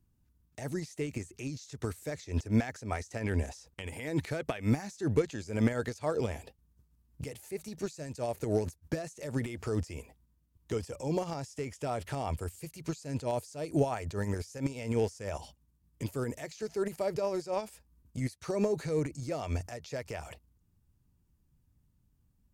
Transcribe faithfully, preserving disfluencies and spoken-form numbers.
Every steak is aged to perfection to maximize tenderness and hand-cut by master butchers in America's heartland. Get fifty percent off the world's best everyday protein. Go to omaha steaks dot com for fifty percent off site-wide during their semi-annual sale. And for an extra thirty-five dollars off, use promo code YUM at checkout.